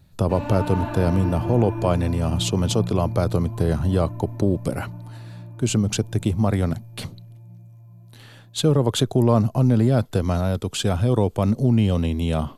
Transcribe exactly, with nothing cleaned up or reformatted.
Tava päätoimittaja Minna Holopainen ja Suomen Sotilaan päätoimittaja Jaakko Puuperä. Kysymykset teki Marjo Näkki. Seuraavaksi kuullaan Anneli Jäätteenmäen ajatuksia Euroopan unionin ja